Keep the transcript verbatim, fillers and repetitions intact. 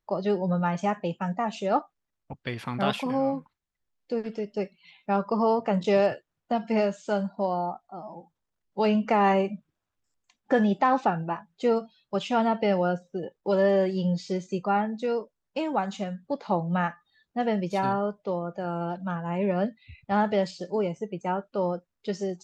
过就我们马来西亚北方大学哦，哦北方大学、哦，对对对，然后过后感觉那边的生活，呃，我应该跟你倒反吧，就我去到那边，我是我的饮食习惯就因为完全不同嘛，那边比是较多的马来人，然后那边的食物也是比较多，就是